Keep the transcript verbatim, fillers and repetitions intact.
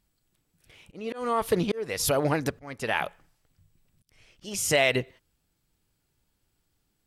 And you don't often hear this, so I wanted to point it out. He said,